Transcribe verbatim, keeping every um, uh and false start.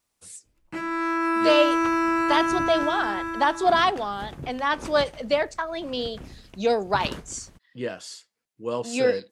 They, that's what they want. That's what I want. And that's what they're telling me. You're right. Yes. Well said. You're,